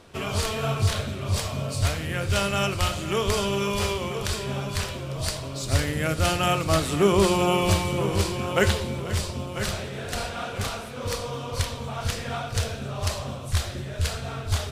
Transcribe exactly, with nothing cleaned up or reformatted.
سيدنا المظلوم سيدنا المظلوم